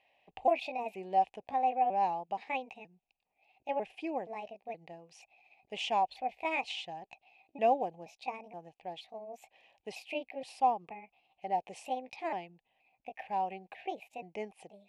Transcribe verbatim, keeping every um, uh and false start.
a portion as he left the Palais Royal behind him. There were fewer lighted windows. The shops were fast shut. No one was chatting on the thresholds. The street grew somber, and at the same time, the crowd increased in density.